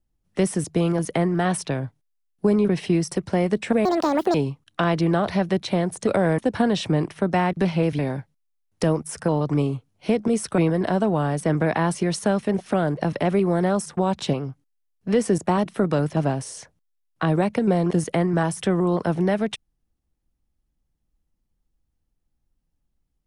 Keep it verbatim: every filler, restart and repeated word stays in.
This is being a Zen master. When you refuse to play the training game with me, I do not have the chance to earn the punishment for bad behavior. Don't scold me, hit me, scream, and otherwise embarrass yourself in front of everyone else watching. This is bad for both of us. I recommend the Zen master rule of never